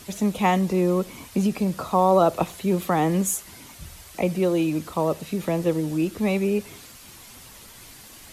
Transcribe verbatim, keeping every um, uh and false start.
person can do is you can call up a few friends. Ideally, you would call up a few friends every week, maybe,